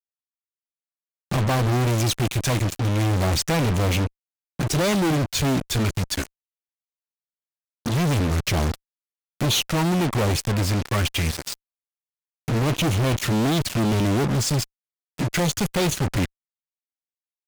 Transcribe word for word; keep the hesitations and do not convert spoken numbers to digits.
Our Bible readings this week are taken from the New Revised Standard Version, and today I'm reading two Timothy two. You then, my child, be strong in the grace that is in Christ Jesus. And what you've heard from me through many witnesses, entrust to faithful people